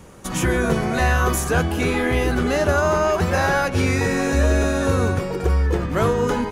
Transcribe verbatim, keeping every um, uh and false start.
True, now I'm stuck here in the middle without you.